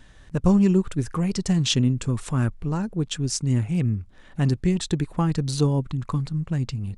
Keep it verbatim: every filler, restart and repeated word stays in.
The pony looked with great attention into a fire plug which was near him, and appeared to be quite absorbed in contemplating it.